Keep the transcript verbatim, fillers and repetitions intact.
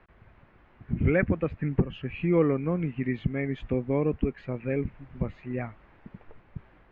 βλέποντας την προσοχή ολονών γυρισμένη στο δώρο του εξαδέλφου του Βασιλιά.